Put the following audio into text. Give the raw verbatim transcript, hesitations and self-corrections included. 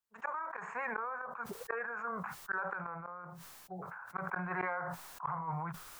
Yo creo que sí, ¿no? Pues eres un plátano, no, no tendría como mucho